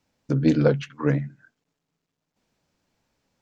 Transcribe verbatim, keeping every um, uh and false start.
The village green.